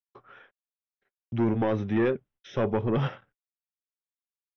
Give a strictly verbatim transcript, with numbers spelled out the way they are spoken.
durmaz diye sabahına